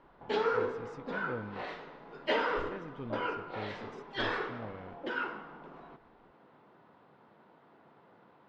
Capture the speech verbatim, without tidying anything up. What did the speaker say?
Ouais, c'est c'est quand même euh, très étonnant cette, euh, cette situation. euh.